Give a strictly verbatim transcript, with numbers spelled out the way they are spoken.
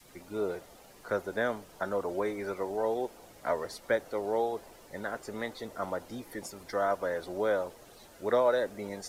be good. Because of them, I know the ways of the road. I respect the road. And not to mention, I'm a defensive driver as well. With all that being